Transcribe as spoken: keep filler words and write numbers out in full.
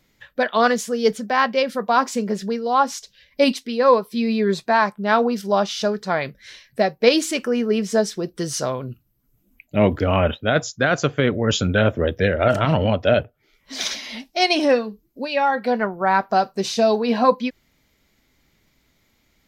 But honestly, it's a bad day for boxing because we lost H B O a few years back. Now we've lost Showtime. That basically leaves us with DAZN. Oh, God. That's that's a fate worse than death right there. I, I don't want that. Anywho, we are going to wrap up the show. We hope you